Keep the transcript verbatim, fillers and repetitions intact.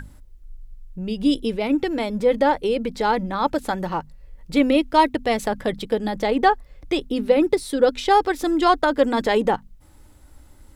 मिगी event manager दा एह् बिचार नापसंद हा जे में घट्ट पैसा खर्च करना चाहिदा ते इवेंट सुरक्षा पर समझौता करना चाहिदा।